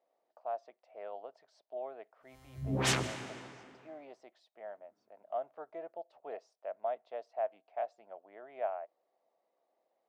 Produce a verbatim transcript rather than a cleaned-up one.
classic tale, let's explore the creepy basement, mysterious experiments, and unforgettable twists that might just have you casting a weary eye.